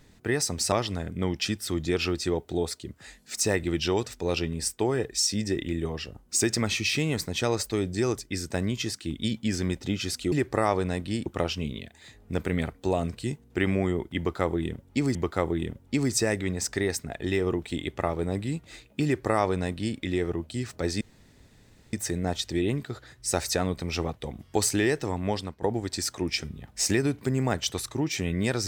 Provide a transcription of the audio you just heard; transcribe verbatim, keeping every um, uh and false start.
Прессом важно научиться удерживать его плоским, втягивать живот в положении стоя, сидя и лежа. С этим ощущением сначала стоит делать изотонические и изометрические или правой ноги упражнения, например, планки, прямую и боковые, и вы боковые, и вытягивание скрестно левой руки и правой ноги, или правой ноги и левой руки в позиции на четвереньках со втянутым животом. После этого можно пробовать и скручивание. Следует понимать, что скручивание не развивается